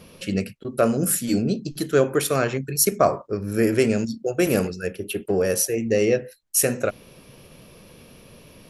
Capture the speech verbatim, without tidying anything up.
né? Que tu tá num filme e que tu é o personagem principal. Ve- Venhamos e convenhamos, né? Que, tipo, essa é a ideia central